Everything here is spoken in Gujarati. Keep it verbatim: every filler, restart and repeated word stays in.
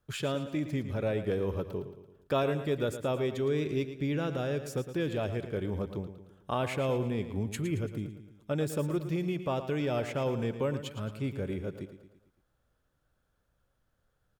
શાંતિથી ભરાઈ ગયો હતો, કારણ કે દસ્તાવેજોએ એક પીડાદાયક સત્ય જાહેર કર્યું હતું, આશાઓને ગૂંચવી હતી અને સમૃદ્ધિની પાતળી આશાઓને પણ ઝાંખી કરી હતી.